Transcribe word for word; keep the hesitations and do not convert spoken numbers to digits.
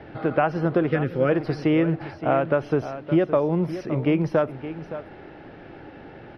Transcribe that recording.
Das ist natürlich eine Freude zu sehen, dass es hier bei uns im Gegensatz